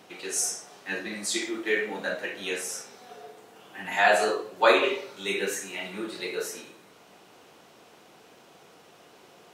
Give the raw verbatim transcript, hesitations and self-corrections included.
which is, has been instituted more than thirty years and has a wide legacy and huge legacy